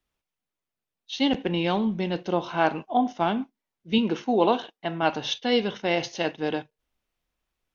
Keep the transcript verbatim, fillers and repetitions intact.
Sinnepanelen binne troch harren omfang wyngefoelich en moatte stevich fêstset wurde.